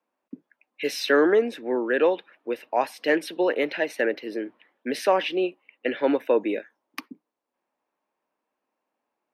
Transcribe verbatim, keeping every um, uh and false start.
His sermons were riddled with ostensible anti-Semitism, misogyny, and homophobia.